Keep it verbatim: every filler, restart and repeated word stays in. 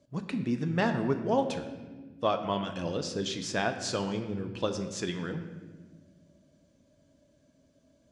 What can be the matter with Walter? Thought Mama Ellis as she sat sewing in her pleasant sitting room.